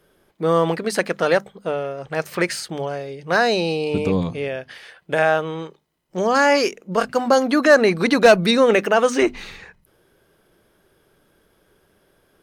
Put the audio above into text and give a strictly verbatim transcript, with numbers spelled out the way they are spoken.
mungkin bisa kita lihat uh, Netflix mulai naik. Betul. Ya. Dan mulai berkembang juga nih. Gue juga bingung nih kenapa sih